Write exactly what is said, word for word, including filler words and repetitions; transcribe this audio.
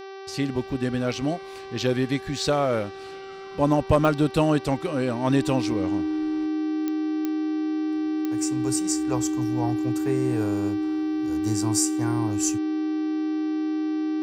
Beaucoup de déménagements et j'avais vécu ça pendant pas mal de temps étant, en étant joueur. Maxime Bossis, lorsque vous rencontrez euh, des anciens supporters,